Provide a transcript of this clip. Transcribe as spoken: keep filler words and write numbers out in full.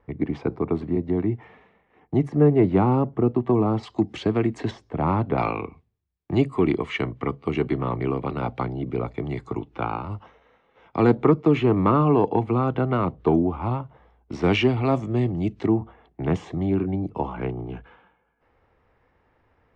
když se to dozvěděli. Nicméně já pro tuto lásku převelice strádal. Nikoli ovšem proto, že by má milovaná paní byla ke mně krutá, ale protože málo ovládaná touha zažehla v mém nitru nesmírný oheň.